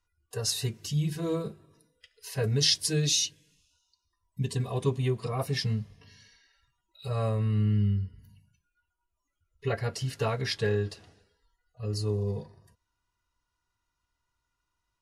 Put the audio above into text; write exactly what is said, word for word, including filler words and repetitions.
das Fiktive vermischt sich mit dem Autobiografischen ähm, plakativ dargestellt. Also